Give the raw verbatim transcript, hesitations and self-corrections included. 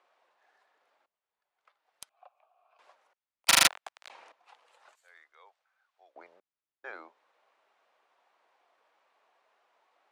There you go. What we do